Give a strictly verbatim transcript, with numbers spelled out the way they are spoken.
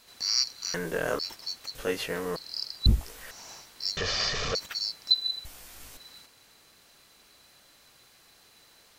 And uh, place your just